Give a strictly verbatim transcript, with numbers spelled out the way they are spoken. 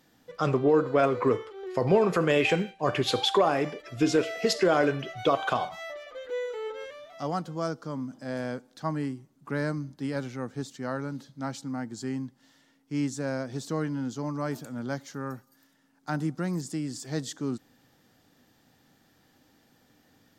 and the Wordwell Group. For more information or to subscribe, visit history ireland dot com. I want to welcome uh, Tommy Graham, the editor of History Ireland, national magazine. He's a historian in his own right and a lecturer, and he brings these hedge schools